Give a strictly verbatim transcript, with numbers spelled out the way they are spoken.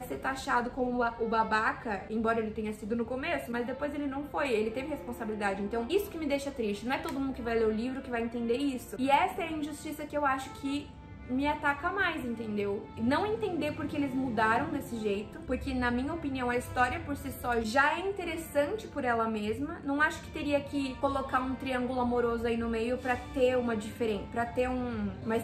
ser taxado como o babaca, embora ele tenha sido no começo, mas depois ele não foi, ele teve responsabilidade. Então isso que me deixa triste, não é todo mundo que vai ler o livro que vai entender isso. E essa é a injustiça que eu acho que me ataca mais, entendeu? Não entender porque eles mudaram desse jeito, porque na minha opinião a história por si só já é interessante por ela mesma. Não acho que teria que colocar um triângulo amoroso aí no meio pra ter uma diferença, pra ter um... uma